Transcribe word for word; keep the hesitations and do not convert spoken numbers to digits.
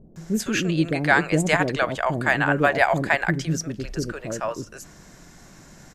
zwischen ihnen gegangen ist, der hatte, glaube ich, auch keine an, weil der auch kein aktives Mitglied des Königshauses ist.